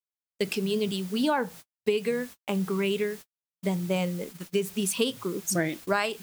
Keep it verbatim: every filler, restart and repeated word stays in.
the community, we are bigger and greater than, than this, these hate groups, right? right?